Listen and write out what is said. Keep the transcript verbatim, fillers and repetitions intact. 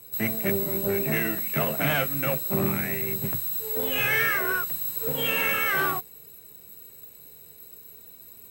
Chickens and you shall have no pie. Meow. Meow.